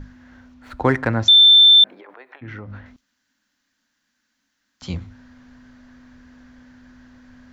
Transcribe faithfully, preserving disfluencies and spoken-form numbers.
Сколько на я выгляжу?